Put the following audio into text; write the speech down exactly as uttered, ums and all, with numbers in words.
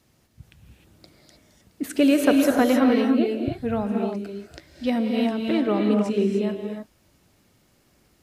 इसके लिए सबसे पहले हम लेंगे रॉ मिल्क। ये हमने यहाँ पे रॉ मिल्क ले लिया।